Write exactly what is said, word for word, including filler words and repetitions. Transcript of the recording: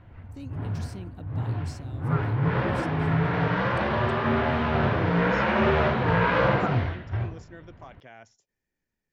Something interesting about yourself that most people don't. Long-time listener of the podcast.